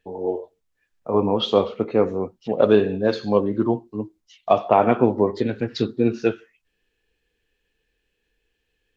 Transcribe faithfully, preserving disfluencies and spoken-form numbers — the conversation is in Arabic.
وأول ما وصلوا أفريقيا ب- وقابل الناس وهما بيجروا قطعناكم في بوركينا فاسو اتنين صفر.